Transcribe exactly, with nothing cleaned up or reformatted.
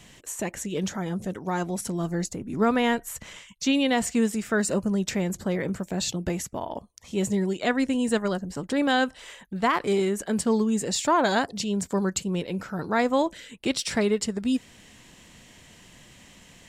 sexy and triumphant rivals to lovers debut romance. Gene Ionescu is the first openly trans player in professional baseball. He has nearly everything he's ever let himself dream of. That is until Luis Estrada, Gene's former teammate and current rival, gets traded to the B.